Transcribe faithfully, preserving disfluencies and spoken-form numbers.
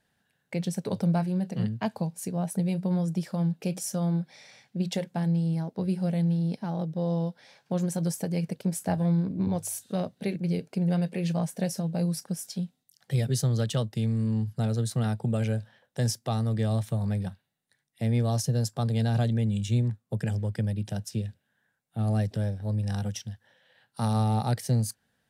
keďže sa tu o tom bavíme, tak mm. ako si vlastne viem pomôcť dýchom, keď som vyčerpaný alebo vyhorený, alebo môžeme sa dostať aj k takým stavom moc, kde, keď máme príliš veľa stresu alebo aj úzkosti. Ja by som začal tým, narazil by som na Jakuba, že ten spánok je alfa omega. Hej, my vlastne ten spánok nenahradíme ničím, okrem hlboké meditácie. Ale aj to je veľmi náročné. A ak chcem